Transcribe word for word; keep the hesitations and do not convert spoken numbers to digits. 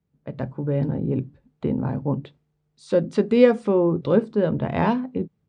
at der kunne være noget hjælp den vej rundt. Så, så det at få drøftet, om der er et